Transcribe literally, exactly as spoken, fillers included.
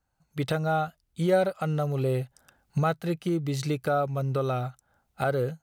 बिथाङा 'इयार अन्नमुले', 'मातृ की बिजली का मंडोला' आरो